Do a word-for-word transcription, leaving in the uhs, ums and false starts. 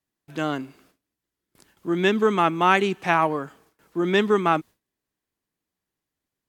done. Remember my mighty power. Remember my